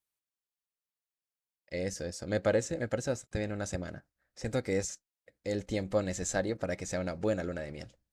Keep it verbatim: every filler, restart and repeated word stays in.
Eso, eso. Me parece, me parece bastante bien una semana. Siento que es el tiempo necesario para que sea una buena luna de miel.